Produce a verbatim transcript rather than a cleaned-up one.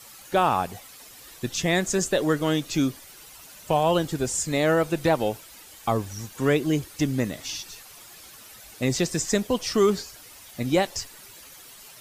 God, the chances that we're going to fall into the snare of the devil are greatly diminished. And it's just a simple truth, and yet